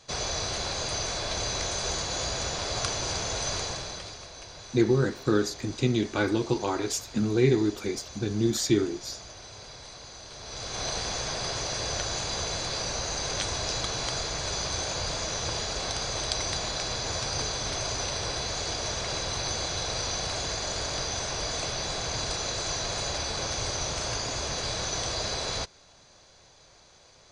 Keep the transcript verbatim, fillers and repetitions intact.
They were at first continued by local artists and later replaced with a new series.